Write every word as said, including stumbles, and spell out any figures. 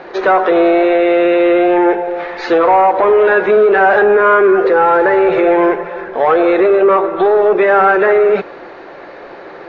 مستقيم صراط الذين أنعمت عليهم غير المغضوب عليهم